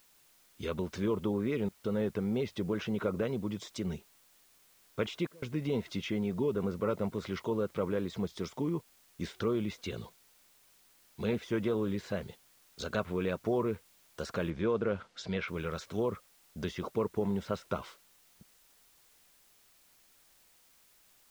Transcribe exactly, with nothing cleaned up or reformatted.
Я был твердо уверен, что на этом месте больше никогда не будет стены. Почти каждый день в течение года мы с братом после школы отправлялись в мастерскую и строили стену. Мы все делали сами. Закапывали опоры, таскали ведра, смешивали раствор. До сих пор помню состав.